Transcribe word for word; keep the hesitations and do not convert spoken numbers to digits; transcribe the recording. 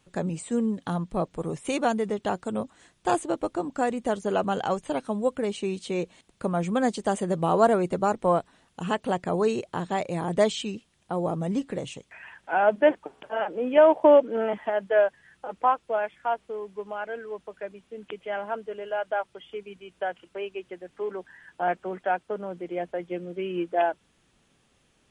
کمیسیون هم په پروسې باندې د ټاکنو تاسو به په کوم کاري طرز العمل او سره کوم وکړی شي چې کوم ژمنه چې تاسو د باور او اعتبار په حق لکوي هغه اعاده شي او عملی کړی شي. بالکل یو خو د پاک و اشخاصو ګمارل و په کمیسیون کې چې الحمدلله دا خوشي وي دي تاسو پیږي چې د ټولو ټول ټاکنو د ریاست جمهوریت د